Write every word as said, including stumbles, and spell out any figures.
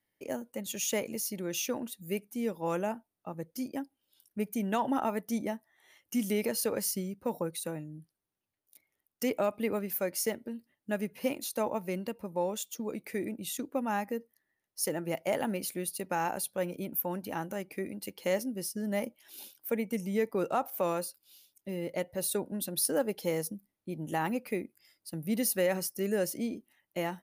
den sociale situations vigtige roller og værdier, vigtige normer og værdier, de ligger så at sige på rygsøjlen. Det oplever vi for eksempel, når vi pænt står og venter på vores tur i køen i supermarkedet, selvom vi har allermest lyst til bare at springe ind foran de andre i køen til kassen ved siden af, fordi det lige er gået op for os, at personen, som sidder ved kassen i den lange kø, som vi desværre har stillet os i, er